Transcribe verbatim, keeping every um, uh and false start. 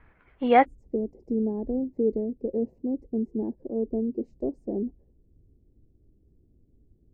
Jetzt wird die Nadel wieder geöffnet und nach oben gestoßen.